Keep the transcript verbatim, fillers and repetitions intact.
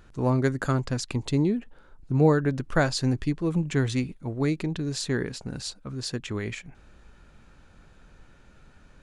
The longer the contest continued, the more did the press and the people of New Jersey awaken to the seriousness of the situation.